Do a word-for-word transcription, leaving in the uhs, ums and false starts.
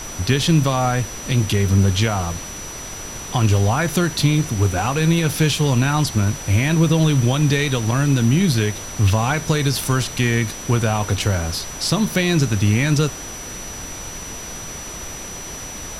Dish and Vi, and gave him the job. On July thirteenth, without any official announcement, and with only one day to learn the music, Vi played his first gig with Alcatraz. Some fans at the De Anza